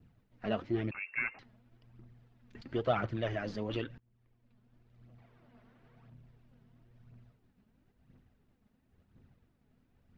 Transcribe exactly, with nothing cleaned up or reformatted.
على اغتنام بطاعة الله عز وجل.